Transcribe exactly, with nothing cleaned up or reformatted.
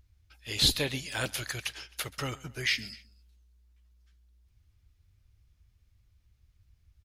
A steady advocate for prohibition.